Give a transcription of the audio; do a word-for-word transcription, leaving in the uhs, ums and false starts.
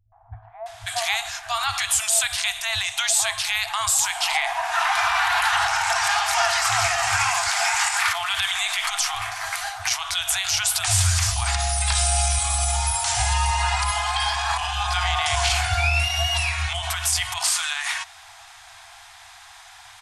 Prêt? Pendant que tu me secrétais les deux secrets en secret. Bon là, Dominique, écoute, je vais, je vais te le dire juste une seule fois. Oh, Dominique, mon petit porcelain.